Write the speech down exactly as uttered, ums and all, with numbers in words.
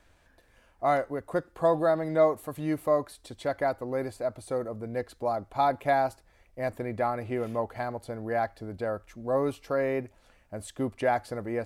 All right, we have a quick programming note for you folks to check out the latest episode of the Knicks Blog podcast. Anthony Donahue and Moke Hamilton react to the Derrick Rose trade, and Scoop Jackson of E S